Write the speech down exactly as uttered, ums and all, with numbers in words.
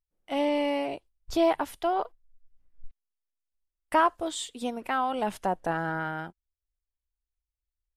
Ε, και αυτό κάπως γενικά όλα αυτά τα